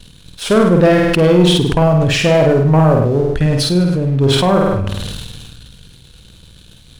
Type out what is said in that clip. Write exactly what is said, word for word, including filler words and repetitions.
Servadac gazed upon the shattered marble, pensive and disheartened.